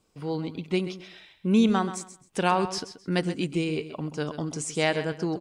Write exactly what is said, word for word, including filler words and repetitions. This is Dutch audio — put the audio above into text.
voel niet. Ik denk, niemand trouwt met het idee om te, om te scheiden. Dat doet